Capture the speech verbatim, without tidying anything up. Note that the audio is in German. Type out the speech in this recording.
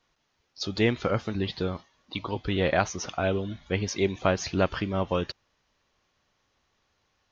Zudem veröffentlichte die Gruppe ihr erstes Album, welches ebenfalls La Prima Volta.